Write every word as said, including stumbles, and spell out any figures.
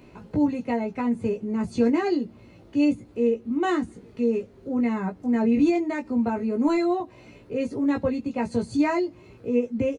pública de alcance nacional, que es eh, más que una, una vivienda, que un barrio nuevo, es una política social eh, de